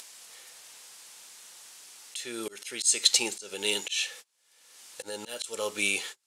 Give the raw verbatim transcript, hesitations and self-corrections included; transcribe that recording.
two or three sixteenths of an inch. And then that's what I'll be